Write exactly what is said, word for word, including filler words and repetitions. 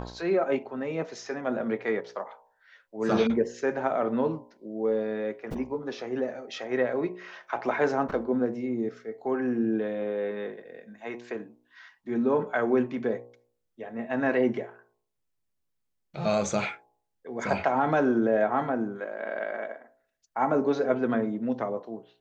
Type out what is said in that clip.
شخصية أيقونية في السينما الأمريكية بصراحة، واللي صح. مجسدها أرنولد، وكان ليه جملة شهيرة شهيرة قوي، هتلاحظها أنت الجملة دي في كل آه، نهاية فيلم، بيقول لهم I will be back، يعني أنا راجع. اه صح. وحتى صح. عمل عمل آه، عمل جزء قبل ما يموت على طول.